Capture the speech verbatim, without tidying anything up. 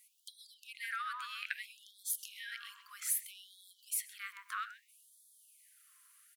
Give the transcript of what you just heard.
Parlerò di ayahuasca in questa, in questa diretta.